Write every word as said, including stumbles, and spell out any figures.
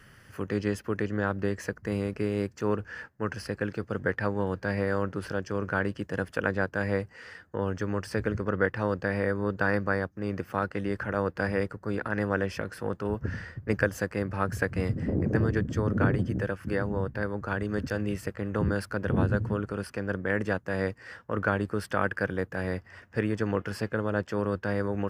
Footage इस footage में आप देख सकते हैं कि एक चोर मोटरसाइकिल के ऊपर बैठा हुआ होता है और दूसरा चोर गाड़ी की तरफ चला जाता है। और जो मोटरसाइकिल के ऊपर बैठा होता है वो दाएं बाएं अपनी दिफा के लिए खड़ा होता है कि कोई आने वाले शख्स हो तो निकल सकें, भाग सकें। एकदम जो चोर गाड़ी की तरफ गया हुआ होता है वो गाड़ी में चंद ही सेकंडों में उसका दरवाज़ा खोल कर उसके अंदर बैठ जाता है और गाड़ी को स्टार्ट कर लेता है। फिर ये जो मोटरसाइकिल वाला चोर होता है वो